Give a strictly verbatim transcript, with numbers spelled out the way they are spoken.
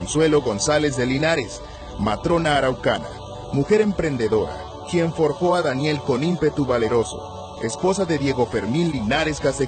Consuelo González de Linares, matrona araucana, mujer emprendedora, quien forjó a Daniel con ímpetu valeroso, esposa de Diego Fermín Linares Casequín.